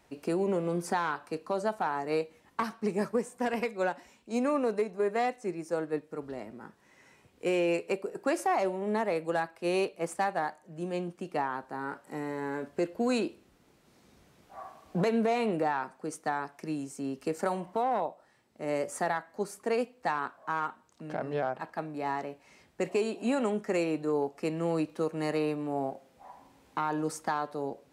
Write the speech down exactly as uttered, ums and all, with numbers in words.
che uno non sa che cosa fare, applica questa regola in uno dei due versi, risolve il problema. E, e questa è una regola che è stata dimenticata, eh, per cui ben venga questa crisi che fra un po' eh, sarà costretta a cambiare. a cambiare, perché io non credo che noi torneremo allo stato